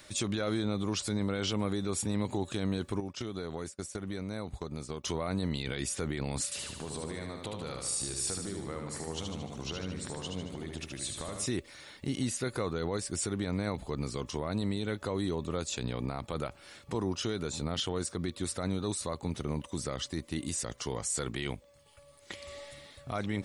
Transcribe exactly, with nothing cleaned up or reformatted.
Objavio je na društvenim mrežama video snimak u kojem je poručio da je Vojska Srbije neophodna za očuvanje mira i stabilnosti. Upozorio je na to da je Srbija u veoma složenom okruženju i složenoj političkoj situaciji i istakao da je Vojska Srbija neophodna za očuvanje mira kao i odvraćanje od napada. Poručio je da će naša vojska biti u stanju da u svakom trenutku zaštiti i sačuva Srbiju. Aljbin